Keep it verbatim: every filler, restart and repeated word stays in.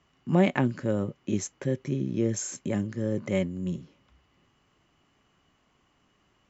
my uncle is thirty years younger than me